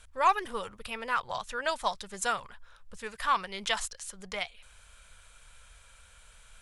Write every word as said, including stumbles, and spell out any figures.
Robin Hood became an outlaw through no fault of his own, but through the common injustice of the day.